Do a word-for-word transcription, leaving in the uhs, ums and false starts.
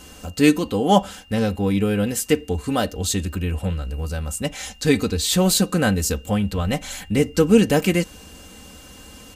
ということを、なんかこういろいろね、ステップを踏まえて教えてくれる本なんでございますね。ということで、小食なんですよ、ポイントはね。レッドブルだけで